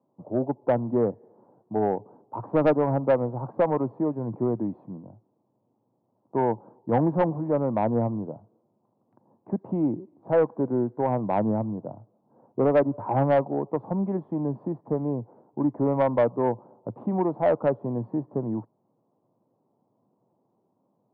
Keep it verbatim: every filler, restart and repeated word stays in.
고급 단계 뭐 박사과정 한다면서 학사모를 씌워주는 교회도 있습니다. 또 영성 훈련을 많이 합니다. 큐티 사역들을 또한 많이 합니다. 여러 가지 다양하고 또 섬길 수 있는 시스템이 우리 교회만 봐도 팀으로 사역할 수 있는 시스템이